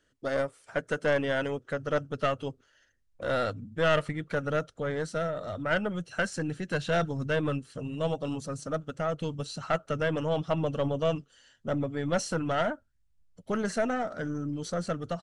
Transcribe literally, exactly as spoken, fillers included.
بقى في حتة تاني يعني، والكادرات بتاعته آه، بيعرف يجيب كادرات كويسة. مع إنه بتحس إن في تشابه دايما في نمط المسلسلات بتاعته، بس حتى دايما هو محمد رمضان لما بيمثل معاه كل سنة المسلسل بتاعه